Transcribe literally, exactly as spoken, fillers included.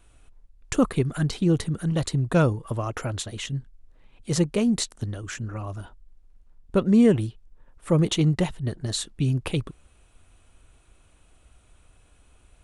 Took him and healed him and let him go, of our translation, is against the notion rather, but merely from its indefiniteness being capable